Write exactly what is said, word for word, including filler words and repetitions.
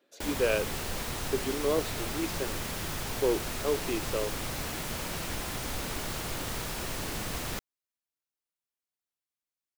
See that with your most recent, quote, healthy self.